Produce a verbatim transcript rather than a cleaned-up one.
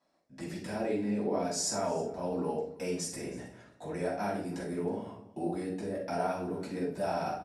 Thibitarĩ-inĩ wa Sao Paulo Einstein, kũrĩa arigitagĩrwo, ugĩte arahurũkire thaa